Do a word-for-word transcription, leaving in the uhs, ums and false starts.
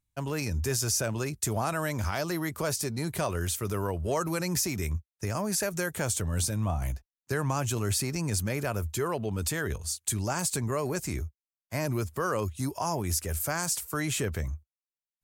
assembly and disassembly to honoring highly requested new colors for their award-winning seating, they always have their customers in mind. Their modular seating is made out of durable materials to last and grow with you. And with Burrow, you always get fast, free shipping.